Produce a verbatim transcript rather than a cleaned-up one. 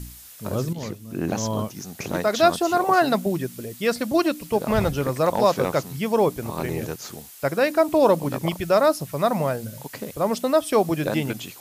Возможно. Но... И тогда все нормально будет, блядь. Если будет у топ-менеджера зарплата, как в Европе, например, тогда и контора будет не пидорасов, а нормальная. Потому что на все будет денег